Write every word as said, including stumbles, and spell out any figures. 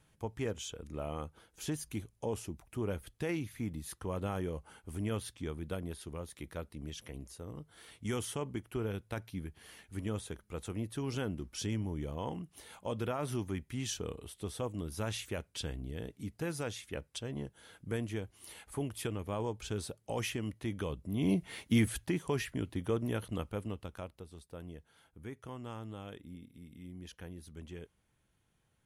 Po pierwsze, dla wszystkich osób, które w tej chwili składają wnioski o wydanie Suwalskiej Karty Mieszkańca i osoby, które taki wniosek pracownicy urzędu przyjmują, od razu wypiszą stosowne zaświadczenie i te zaświadczenie będzie funkcjonowało przez osiem tygodni i w tych ośmiu tygodniach na pewno ta karta zostanie wykonana i, i, i mieszkaniec będzie